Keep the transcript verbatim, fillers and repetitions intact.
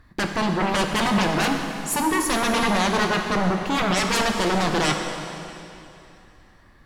உள்ள கலிபங்கன் சிந்து சமவெளி நாகரிகத்தின் முக்கிய மாகாண தலைநகராகும்.